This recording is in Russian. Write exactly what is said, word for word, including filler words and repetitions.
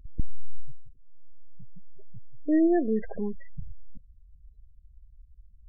У меня будет кровь.